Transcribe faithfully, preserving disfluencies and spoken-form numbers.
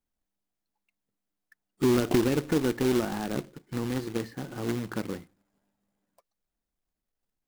La coberta de teula àrab només vessa a un carrer.